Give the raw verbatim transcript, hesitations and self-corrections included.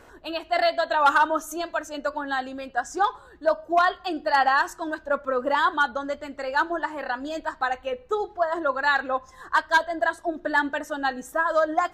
En este reto trabajamos cien por ciento con la alimentación, lo cual entrarás con nuestro programa donde te entregamos las herramientas para que tú puedas lograrlo. Acá tendrás un plan personalizado, la